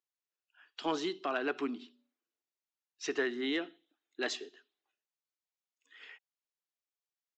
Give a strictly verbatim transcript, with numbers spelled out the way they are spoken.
transite par la Laponie, c'est-à-dire la Suède.